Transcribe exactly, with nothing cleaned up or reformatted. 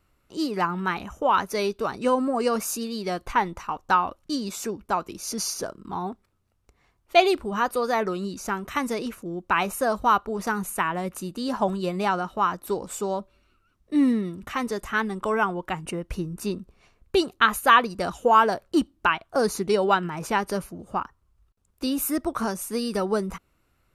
一郎买画这一段幽默又犀利的探讨到艺术到底是什么。菲利普他坐在轮椅上，看着一幅白色画布上撒了几滴红颜料的画作，说嗯，看着它能够让我感觉平静，并阿萨里的花了一百二十六万买下这幅画。迪斯不可思议的问他，